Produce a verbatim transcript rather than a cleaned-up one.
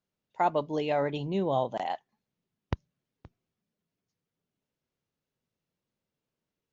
Probably already knew all that.